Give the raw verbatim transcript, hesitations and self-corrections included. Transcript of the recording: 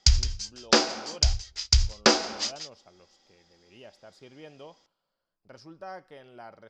sublocutora con los ciudadanos a los que debería estar sirviendo, resulta que en la